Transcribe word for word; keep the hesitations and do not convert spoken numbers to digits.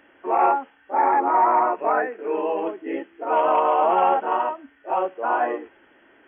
Lastana vai krucica nam, da stai